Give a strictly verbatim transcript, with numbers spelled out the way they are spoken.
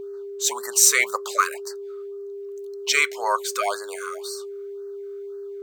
so we can save the planet. J Porks dies in your house.